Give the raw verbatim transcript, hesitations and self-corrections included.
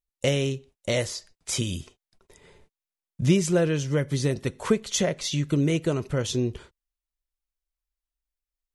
A S T. These letters represent the quick checks you can make on a person